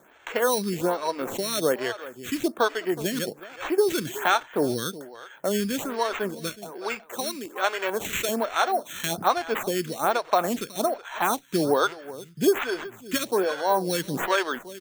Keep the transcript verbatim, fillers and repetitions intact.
Carol, who's on the slide right here, she's a perfect example. She doesn't have to work. I mean, this is one of the things that we come, I mean, and it's the same way. I don't have, I'm at the stage where I don't financially, I don't have to work. This is definitely a long way from slavery.